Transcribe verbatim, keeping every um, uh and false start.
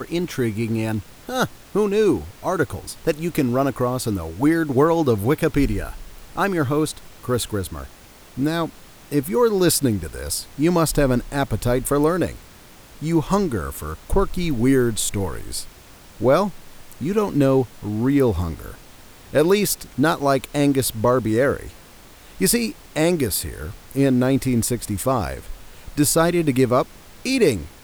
intriguing and, huh, who knew, articles that you can run across in the weird world of Wikipedia. I'm your host, Chris Grismer. Now, if you're listening to this, you must have an appetite for learning. You hunger for quirky, weird stories. Well, you don't know real hunger. At least, not like Angus Barbieri. You see, Angus here, in nineteen sixty-five, decided to give up eating